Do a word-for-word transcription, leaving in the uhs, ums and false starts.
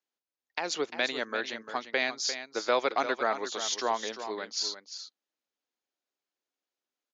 As with many emerging punk bands, the Velvet Underground was a strong influence.